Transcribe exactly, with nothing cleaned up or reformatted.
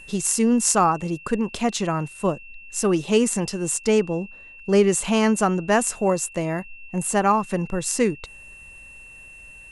He soon saw that he couldn't catch it on foot, so he hastened to the stable, laid his hands on the best horse there, and set off in pursuit.